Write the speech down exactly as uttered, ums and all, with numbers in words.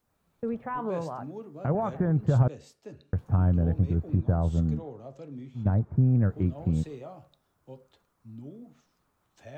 So we travel a lot. I walked into Hudson first time, and I think it was two thousand nineteen or eighteen.